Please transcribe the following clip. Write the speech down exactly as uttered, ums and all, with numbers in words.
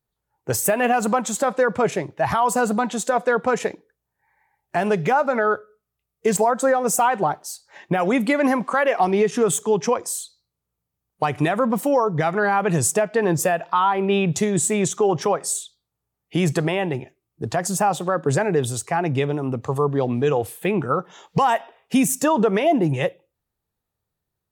The Senate has a bunch of stuff they're pushing. The House has a bunch of stuff they're pushing. And the governor is largely on the sidelines. Now, we've given him credit on the issue of school choice. Like never before, Governor Abbott has stepped in and said, I need to see school choice. He's demanding it. The Texas House of Representatives has kind of given him the proverbial middle finger, but he's still demanding it.